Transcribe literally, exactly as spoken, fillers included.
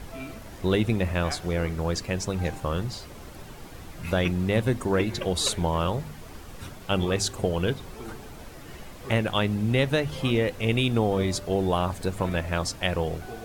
leaving the house wearing noise-cancelling headphones. They never greet or smile unless cornered. And I never hear any noise or laughter from the house at all.